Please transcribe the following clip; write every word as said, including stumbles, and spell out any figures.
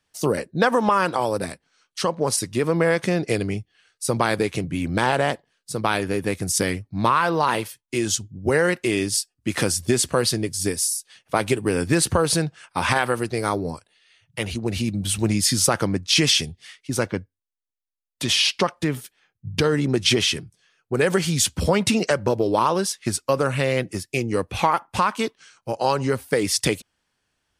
threat. Never mind all of that. Trump wants to give America an enemy, somebody they can be mad at, somebody that they can say, my life is where it is because this person exists. If I get rid of this person, I'll have everything I want. And he, when he, when he's, he's like a magician, he's like a destructive, dirty magician. Whenever he's pointing at Bubba Wallace, his other hand is in your po- pocket or on your face, taking